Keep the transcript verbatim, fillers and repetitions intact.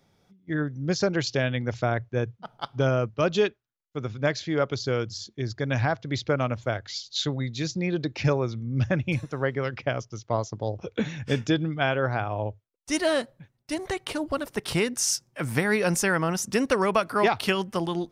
you're misunderstanding the fact that the budget for the next few episodes is going to have to be spent on effects. So we just needed to kill as many of the regular cast as possible. It didn't matter how. Did a didn't they kill one of the kids very unceremoniously? Didn't the robot girl yeah. kill the little?